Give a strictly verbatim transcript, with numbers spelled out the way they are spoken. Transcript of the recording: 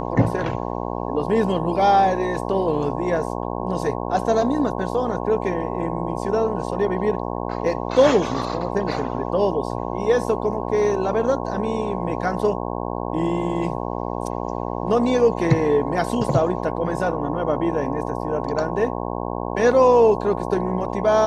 quiero ser en los mismos lugares todos los días, no sé, hasta las mismas personas. Creo que en mi ciudad donde solía vivir, eh, todos nos conocemos entre todos. Y eso como que la verdad a mí me cansó y no niego que me asusta ahorita comenzar una nueva vida en esta ciudad grande, pero creo que estoy muy motivado.